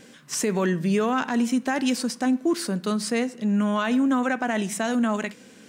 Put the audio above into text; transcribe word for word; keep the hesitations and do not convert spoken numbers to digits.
se volvió a licitar y eso está en curso. Entonces, no hay una obra paralizada, una obra